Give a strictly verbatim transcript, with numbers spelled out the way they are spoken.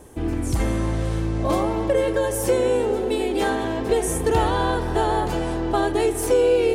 Он пригласил меня без страха подойти.